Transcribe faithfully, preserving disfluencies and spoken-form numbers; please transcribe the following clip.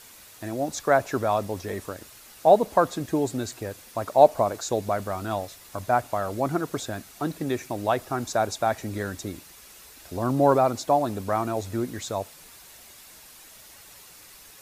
and it won't scratch your valuable J-frame. All the parts and tools in this kit, like all products sold by Brownells, are backed by our one hundred percent unconditional lifetime satisfaction guarantee. To learn more about installing the Brownells do-it-yourself